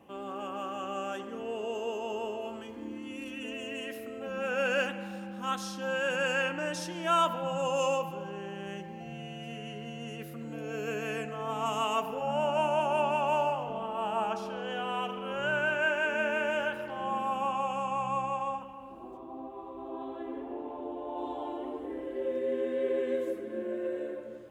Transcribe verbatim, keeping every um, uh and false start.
השמש יבוא ויפנה נבוא שעריך